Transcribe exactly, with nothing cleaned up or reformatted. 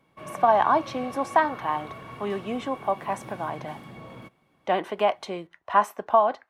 via iTunes or SoundCloud or your usual podcast provider. Don't forget to pass the pod